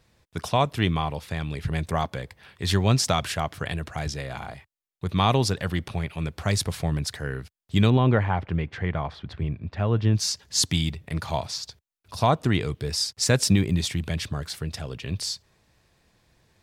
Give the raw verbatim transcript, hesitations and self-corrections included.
The Claude three model family from Anthropic is your one-stop shop for enterprise A I. With models at every point on the price-performance curve, you no longer have to make trade-offs between intelligence, speed, and cost. Claude three Opus sets new industry benchmarks for intelligence,